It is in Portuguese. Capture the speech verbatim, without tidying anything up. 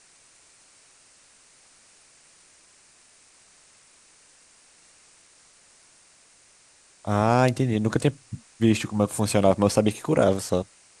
Ah, entendi. Nunca tinha visto como é que funcionava, mas eu sabia que curava só.